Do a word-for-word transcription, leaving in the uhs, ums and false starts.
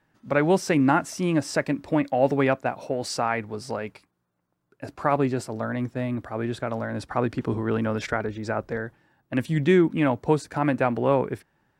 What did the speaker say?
But I will say not seeing a second point all the way up that whole side was like, it's probably just a learning thing. Probably just got to learn. There's probably people who really know the strategies out there. And if you do, you know, post a comment down below if